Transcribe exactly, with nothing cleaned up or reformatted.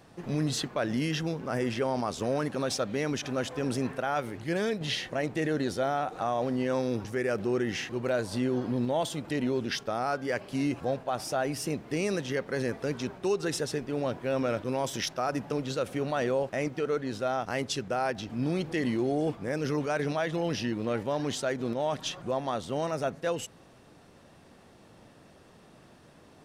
Municipalismo na região amazônica. Nós sabemos que nós temos entraves grandes para interiorizar a União dos Vereadores do Brasil no nosso interior do estado, e aqui vão passar aí centenas de representantes de todas as sessenta e uma câmaras do nosso estado. Então o desafio maior é interiorizar a entidade no interior, né, nos lugares mais longínquos. Nós vamos sair do norte do Amazonas até o sul.